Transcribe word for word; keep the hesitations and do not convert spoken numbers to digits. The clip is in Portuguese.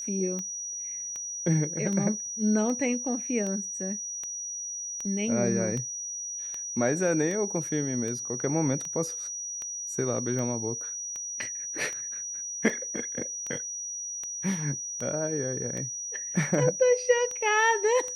confio. Eu não, não tenho confiança Ai, nenhuma. ai. Mas é, nem eu confio em mim mesmo. Qualquer momento eu posso, sei lá, beijar uma boca. Ai, ai, ai. Tô chocada.